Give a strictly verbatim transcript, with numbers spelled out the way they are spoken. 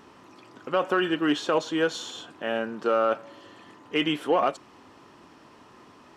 about thirty degrees Celsius and uh, eighty. Well, that's